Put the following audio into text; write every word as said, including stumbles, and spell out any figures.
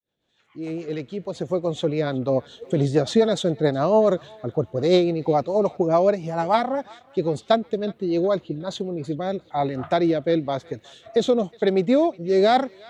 Y el equipo se fue consolidando. Felicitaciones a su entrenador, al cuerpo técnico, a todos los jugadores y a la barra que constantemente llegó al gimnasio municipal a alentar Illapel Básquet. Eso nos permitió llegar